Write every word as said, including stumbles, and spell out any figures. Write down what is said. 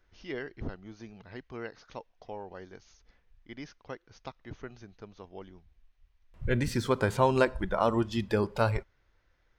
Here, if I'm using my HyperX Cloud Core Wireless, it is quite a stark difference in terms of volume. And this is what I sound like with the R O G Delta head.